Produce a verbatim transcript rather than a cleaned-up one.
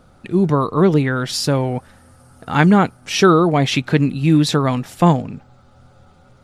Uber earlier, so I'm not sure why she couldn't use her own phone.